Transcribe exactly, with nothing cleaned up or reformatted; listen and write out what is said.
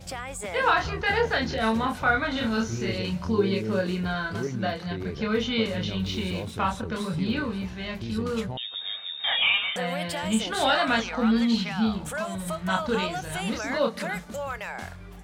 Eu acho interessante, é uma forma de você incluir aquilo ali na, na cidade, né? Porque hoje a gente passa pelo rio e vê aquilo... É, a gente não olha mais como um rio, como natureza, é um esgoto, né?